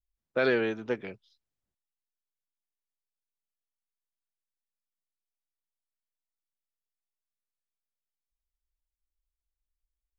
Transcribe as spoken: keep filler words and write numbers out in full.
Dale, ve, te toca.